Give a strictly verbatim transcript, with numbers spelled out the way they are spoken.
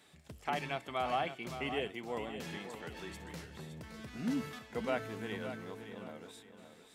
Tight enough to my liking. He did. He wore women's jeans for at least three years. Mm. Go back to the video and you'll, you'll notice.